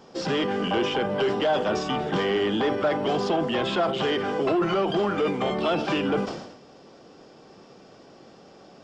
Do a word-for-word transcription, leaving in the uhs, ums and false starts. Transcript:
C'est le chef de gare a sifflé, les wagons sont bien chargés. Roule, roule, mon train file.